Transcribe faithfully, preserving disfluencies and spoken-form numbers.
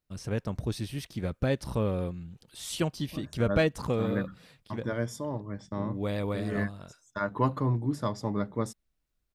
ça va être un processus qui va pas être euh, scientifique, Ouais, qui ça va va pas être, ça va euh, être qui va... intéressant en vrai ça, hein. Ouais, ouais. Et euh, Alors, ça a quoi comme goût? Ça ressemble à quoi?